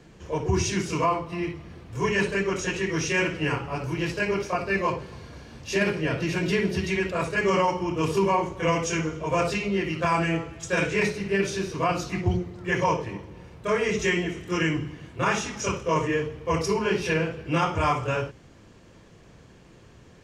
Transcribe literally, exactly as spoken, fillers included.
Opuścił Suwałki dwudziestego trzeciego sierpnia, a dwudziestego czwartego sierpnia tysiąc dziewięćset dziewiętnastego roku do Suwałk wkroczył owacyjnie witany czterdziesty pierwszy Suwalski Pułk Piechoty. To jest dzień, w którym nasi przodkowie poczuli się naprawdę